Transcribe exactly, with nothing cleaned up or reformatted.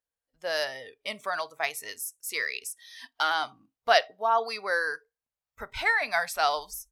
the Infernal Devices series. Um, but while we were preparing ourselves